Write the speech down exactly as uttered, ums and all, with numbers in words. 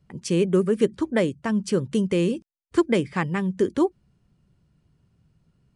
hạn chế đối với việc thúc đẩy tăng trưởng kinh tế, thúc đẩy khả năng tự túc.